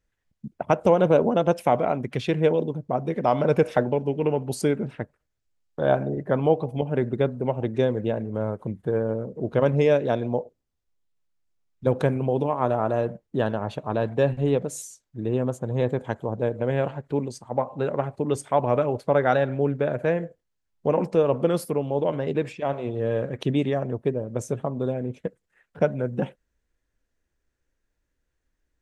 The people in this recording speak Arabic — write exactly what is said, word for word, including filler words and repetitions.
حتى وانا ب... وانا بدفع بقى عند الكاشير، هي برضه كانت معديه كده عماله تضحك برضه، كل ما تبص لي تضحك. فيعني كان موقف محرج بجد، محرج جامد يعني. ما كنت، وكمان هي يعني المو... لو كان الموضوع على على يعني عش... على قدها هي بس، اللي هي مثلا هي تضحك لوحدها، انما هي راحت تقول لاصحابها، راحت تقول لاصحابها بقى وتتفرج عليها المول بقى، فاهم. وانا قلت ربنا يستر الموضوع ما يقلبش يعني آه، كبير يعني وكده، بس الحمد لله يعني خدنا الضحك.